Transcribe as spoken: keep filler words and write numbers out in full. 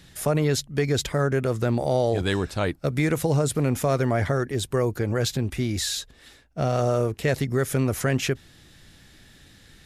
funniest, biggest-hearted of them all. Yeah, they were tight. A beautiful husband and father, my heart is broken. Rest in peace. Uh, Kathy Griffin, the friendship.